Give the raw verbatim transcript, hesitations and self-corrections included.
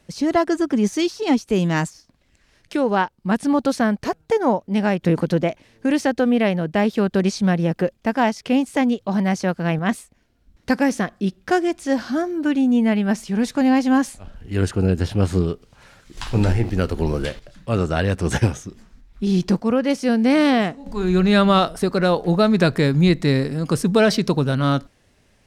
集落づくり推進をしています。今日は松本さんたっての願いということで、ふるさと未来の代表取締役高橋健一さんにお話を伺います。高橋さん、いっかげつはんぶりになります。よろしくお願いします。よろしくお願いいたします。こんな偏僻なところまでわざわざありがとうございます。いいところですよね。すごく米山、それから小上岳見えて、なんか素晴らしいところだな。